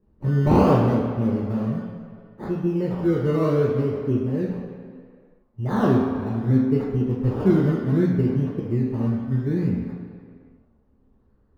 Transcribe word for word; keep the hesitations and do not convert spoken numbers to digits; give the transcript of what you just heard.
Live, I'm going to see the pursuit of new business that you find within.